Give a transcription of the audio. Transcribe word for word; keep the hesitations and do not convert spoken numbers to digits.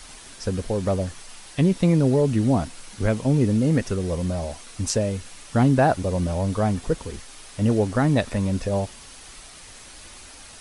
said the poor brother. "Anything in the world you want, you have only to name it to the little mill, and say, 'Grind that, little mill, and grind quickly,' and it will grind that thing until—"